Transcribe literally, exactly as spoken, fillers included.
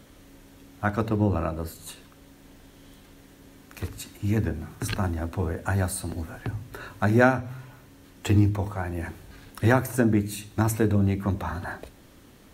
Ako to bola radosť, keď jeden stane a povie, a ja som uveril. A ja činím pokánie. Ja chcem byť nasledovníkom Pána.